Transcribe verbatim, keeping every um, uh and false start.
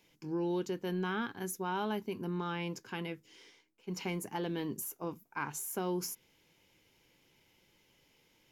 broader than that as well. I think the mind kind of contains elements of our soul.